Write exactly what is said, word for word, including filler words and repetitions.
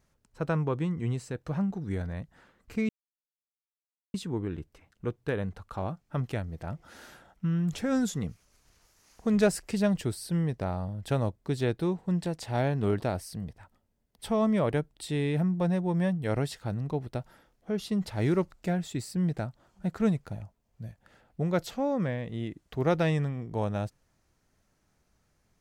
사단법인 유니세프 한국위원회, 케이지 모빌리티, 롯데렌터카와 함께합니다. 음, 최은수님, 혼자 스키장 좋습니다. 전 엊그제도 혼자 잘 놀다 왔습니다. 처음이 어렵지 한번 해보면 여럿이 가는 것보다 훨씬 자유롭게 할 수 있습니다. 아니, 그러니까요. 네. 뭔가 처음에 이 돌아다니는 거나